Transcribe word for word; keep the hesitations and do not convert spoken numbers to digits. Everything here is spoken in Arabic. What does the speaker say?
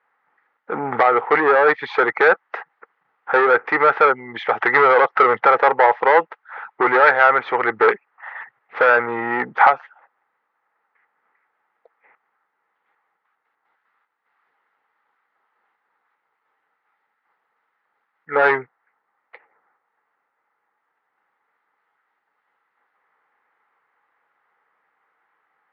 بعد دخول اي اي في الشركات هيبقى التيم مثلا مش محتاجين غير اكتر من تلات اربع افراد، والاي اي هيعمل شغل الباقي. فيعني حاسس ايوه.